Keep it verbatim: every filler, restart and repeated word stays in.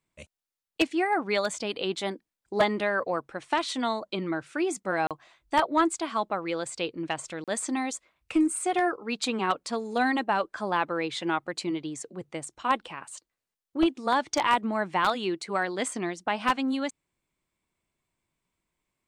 If you're a real estate agent, lender, or professional in Murfreesboro that wants to help our real estate investor listeners, consider reaching out to learn about collaboration opportunities with this podcast. We'd love to add more value to our listeners by having you